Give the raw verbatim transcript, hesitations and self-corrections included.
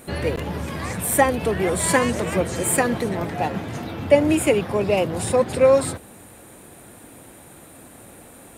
Santo Dios, Santo fuerte, Santo inmortal, ten misericordia de nosotros.